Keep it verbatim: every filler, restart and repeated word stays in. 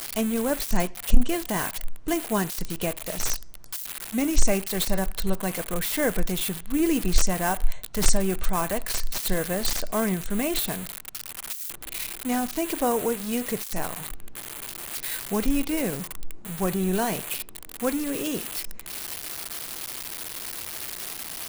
and your website can give that. Blink once if you get this. Many sites are set up to look like a brochure, but they should really be set up to sell you products, service, or information. Now think about what you could sell. What do you do? What do you like? What do you eat?